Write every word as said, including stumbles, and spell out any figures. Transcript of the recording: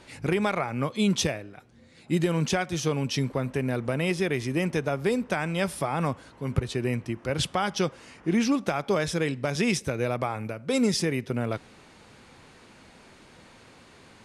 rimarranno in cella. I denunciati sono un cinquantenne albanese residente da vent'anni a Fano, con precedenti per spaccio, risultato essere il basista della banda, ben inserito nella